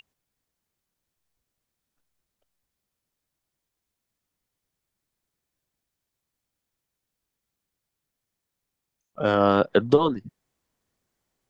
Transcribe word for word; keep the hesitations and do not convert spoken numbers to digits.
آه الضالي.